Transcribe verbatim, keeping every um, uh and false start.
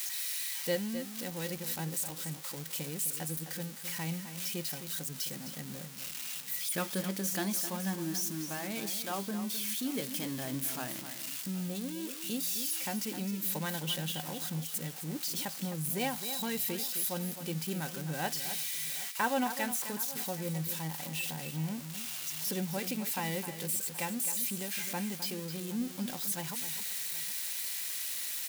Denn der heutige Fall ist auch ein Cold Case, also wir können keinen Täter präsentieren am Ende. Ich glaube, du hättest gar nicht spoilern müssen, weil ich glaube, nicht viele kennen deinen Fall. Nee, ich kannte ihn vor meiner Recherche auch nicht sehr gut. Ich habe nur sehr häufig von dem Thema gehört. Aber noch ganz kurz, bevor wir in den Fall einsteigen. Zu dem heutigen Fall gibt es ganz viele spannende Theorien und auch zwei Haupt...